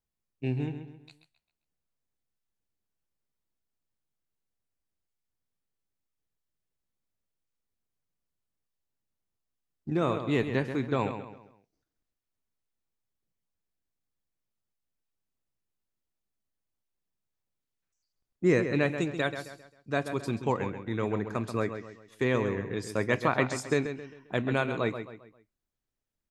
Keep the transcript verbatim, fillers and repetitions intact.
Mm-hmm. No, yeah, definitely don't. Yeah, and I think that's that's what's important, you know, when it comes to like failure. Is like that's why I just didn't I've been on it like